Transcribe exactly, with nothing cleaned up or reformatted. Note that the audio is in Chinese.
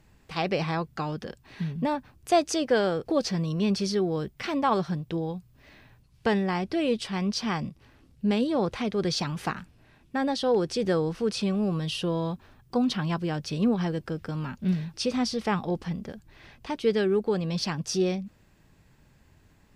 台北还要高的、嗯、那在这个过程里面，其实我看到了很多本来对于传产没有太多的想法。那那时候我记得我父亲问我们说工厂要不要接，因为我还有个哥哥嘛，嗯，其实他是非常 open 的，他觉得如果你们想接